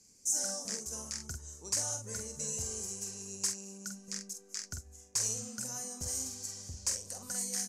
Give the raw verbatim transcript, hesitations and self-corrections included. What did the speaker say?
Zelda, udabedi. Ain't kaya me, ain't kamaya